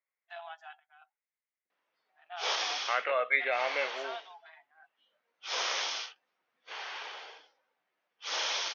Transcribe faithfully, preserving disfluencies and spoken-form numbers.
वहाँ जाने का है ना। हाँ तो अभी जहाँ मैं हूँ